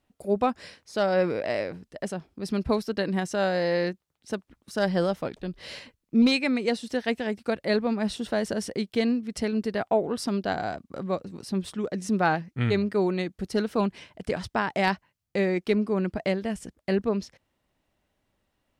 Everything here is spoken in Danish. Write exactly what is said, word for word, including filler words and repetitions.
grupper, så øh, altså, hvis man poster den her, så, øh, så, så hader folk den. Mega, jeg synes, det er et rigtig, rigtig godt album, og jeg synes faktisk også, igen, vi taler om det der orgel, som der hvor, som slu, ligesom var mm. gennemgående på telefon, at det også bare er øh, gennemgående på alle deres albums.